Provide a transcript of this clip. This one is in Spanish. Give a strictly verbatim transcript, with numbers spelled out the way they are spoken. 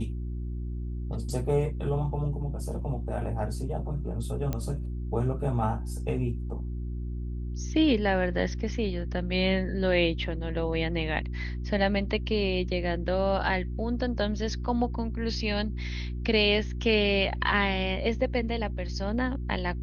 Entonces, que es lo más común como que hacer, como que alejarse y ya, pues pienso yo, no sé, pues lo que más he visto. Sí, la verdad es que sí, yo también lo he hecho, no lo voy a negar. Solamente que llegando al punto, entonces, como conclusión, ¿crees que ah, es depende de la persona a la